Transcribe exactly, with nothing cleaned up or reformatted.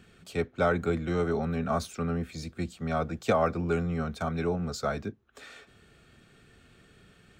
Kepler, Galileo ve onların astronomi, fizik ve kimyadaki ardıllarının yöntemleri olmasaydı